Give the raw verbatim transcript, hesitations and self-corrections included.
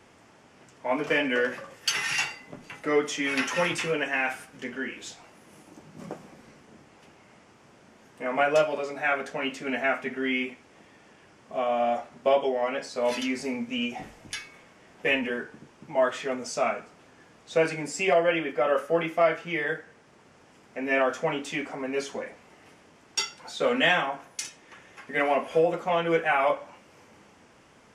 on the bender go to twenty-two and a half degrees. Now my level doesn't have a twenty-two and a half degree uh, bubble on it, so I'll be using the bender marks here on the side. So as you can see already, we've got our forty-five here and then our twenty-two coming this way. So now you're going to want to pull the conduit out